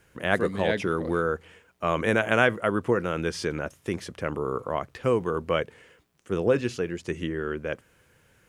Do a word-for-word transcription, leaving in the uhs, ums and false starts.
agriculture, agriculture. where, um, and, I, and I've, I reported on this in, I think, September or October, but for the legislators to hear that